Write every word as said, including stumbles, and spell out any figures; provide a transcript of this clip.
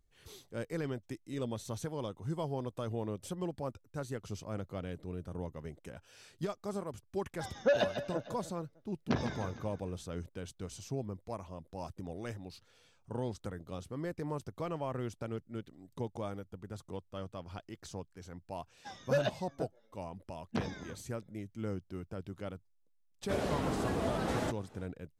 elementti ilmassa. Se voi olla joko hyvä, huono tai huono. Se me lupaan, että tässä jaksossa ainakaan ei tule niitä ruokavinkkejä. Ja Kasanrapsit podcast on Kasan tuttu tapaan kaupallisessa yhteistyössä Suomen parhaan paatimon Lehmus Roasterin kanssa. Mä mietin, mä oon sitä kanavaa ryystänyt nyt koko ajan, että pitäisikö ottaa jotain vähän eksoottisempaa, vähän hapokkaampaa kenties. Sieltä niitä löytyy, täytyy käydä tsekkaamassa. Suosittelen, että